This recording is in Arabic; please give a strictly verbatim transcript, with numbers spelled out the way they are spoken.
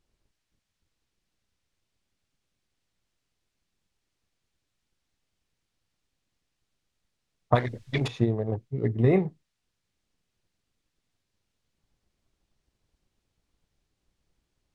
حاجة بتمشي من رجلين.